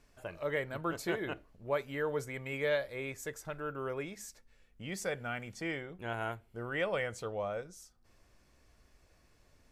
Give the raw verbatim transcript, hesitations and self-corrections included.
Okay, number two. What year was the Amiga A six hundred released? You said ninety-two. Uh-huh. The real answer was